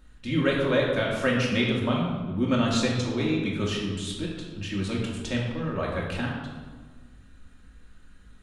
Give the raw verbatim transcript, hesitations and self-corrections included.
Do you recollect that French maid of mine, the woman I sent away because she would spit and she was out of temper like a cat?